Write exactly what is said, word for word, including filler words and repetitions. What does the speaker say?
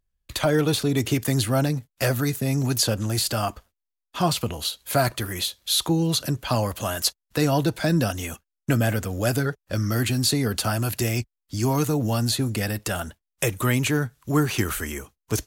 tirelessly to keep things running, everything would suddenly stop. Hospitals, factories, schools, and power plants, they all depend on you. No matter the weather, emergency, or time of day, you're the ones who get it done. At Grainger, we're here for you with